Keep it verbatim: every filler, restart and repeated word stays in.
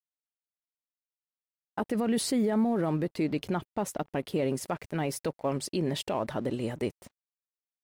Att det var Lucia morgon betydde knappast att parkeringsvakterna i Stockholms innerstad hade ledigt.